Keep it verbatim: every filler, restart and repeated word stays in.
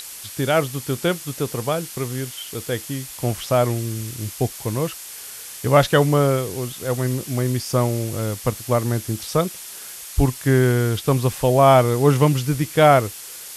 de tirares do teu tempo, do teu trabalho, para vires até aqui conversar um, um pouco connosco. Eu acho que é uma, é uma, uma emissão uh, particularmente interessante, porque estamos a falar, hoje vamos dedicar